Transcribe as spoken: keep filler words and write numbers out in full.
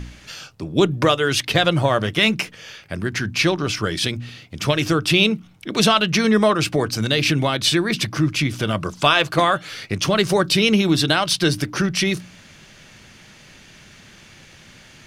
The Wood brothers, Kevin Harvick, Incorporated, and Richard Childress Racing. In twenty thirteen, it was on to Junior Motorsports in the Nationwide Series to crew chief the number five car. In twenty fourteen, he was announced as the crew chief